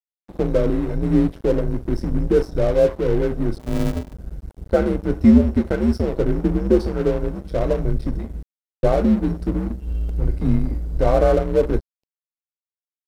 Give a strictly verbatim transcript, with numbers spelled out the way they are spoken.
ఉండాలి, అన్ని చేయించుకోవాలని చెప్పేసి విండోస్ దాదాపు అవాయిడ్ చేస్తున్నాను. కానీ ప్రతి ఒక్కరికి కనీసం ఒక రెండు విండోస్ ఉండడం అనేది చాలా మంచిది. గాలి వెలుతురు మనకి ధారాళంగా